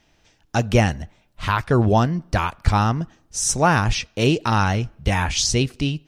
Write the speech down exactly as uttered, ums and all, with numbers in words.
Again, HackerOne.com slash AI dash safety